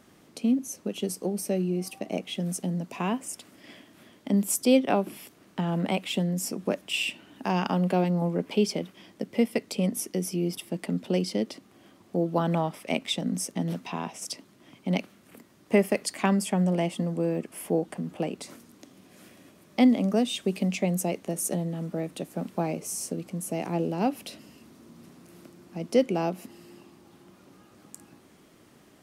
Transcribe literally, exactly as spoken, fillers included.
tense, which is also used for actions in the past. Instead of um, actions which are ongoing or repeated, the perfect tense is used for completed or one-off actions in the past. And it, perfect comes from the Latin word for complete. In English, we can translate this in a number of different ways. So we can say, I loved, I did love,